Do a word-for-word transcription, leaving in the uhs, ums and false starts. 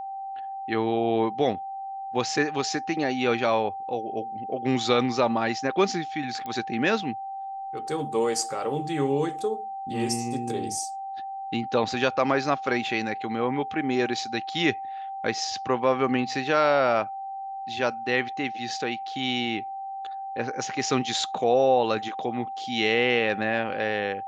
Eu, bom, você você tem aí ó, já ó, ó, alguns anos a mais, né? Quantos filhos que você tem mesmo? Eu tenho dois, cara. Um de oito e esse de Hum, três. então você já tá mais na frente aí, né? Que o meu é o meu primeiro, esse daqui, mas provavelmente você já já deve ter visto aí que essa essa questão de escola, de como que é, né?